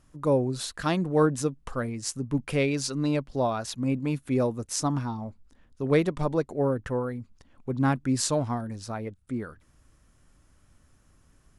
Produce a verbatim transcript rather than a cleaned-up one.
goes, kind words of praise, the bouquets and the applause made me feel that somehow the way to public oratory would not be so hard as I had feared.